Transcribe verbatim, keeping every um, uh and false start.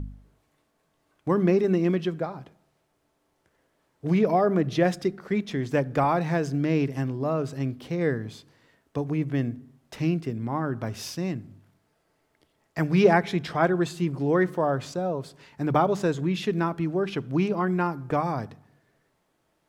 We're made in the image of God. We are majestic creatures that God has made and loves and cares, but we've been tainted, marred by sin. And we actually try to receive glory for ourselves. And the Bible says we should not be worshiped. We are not God.